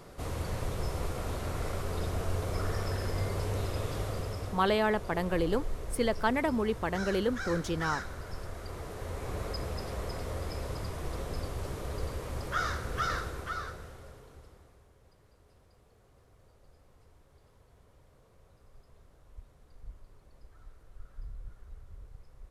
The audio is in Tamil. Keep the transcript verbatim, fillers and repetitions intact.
மலையாள படங்களிலும் சில கன்னட மொழி படங்களிலும் தோன்றினார்.